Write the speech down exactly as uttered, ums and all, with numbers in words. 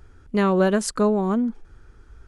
Now let us go on.